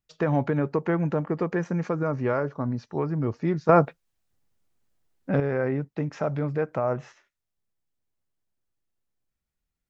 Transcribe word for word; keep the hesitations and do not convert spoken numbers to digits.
interrompendo, eu tô perguntando porque eu tô pensando em fazer uma viagem com a minha esposa e meu filho, sabe? É, aí eu tenho que saber uns detalhes.